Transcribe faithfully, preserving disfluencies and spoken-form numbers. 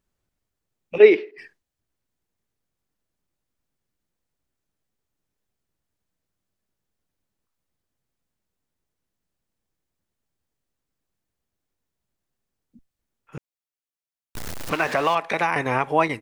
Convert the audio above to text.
เฮ้ยมันอาจจะรอดก็ได้นะเพราะว่าอย่าง